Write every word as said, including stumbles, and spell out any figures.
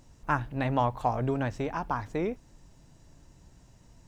อ่ะไหนหมอขอดูหน่อยซิอ้าปากซิ